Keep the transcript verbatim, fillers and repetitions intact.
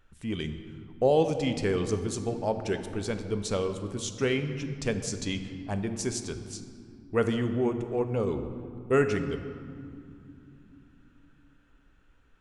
Feeling, all the details of visible objects presented themselves with a strange intensity and insistence, whether you would or no, urging them.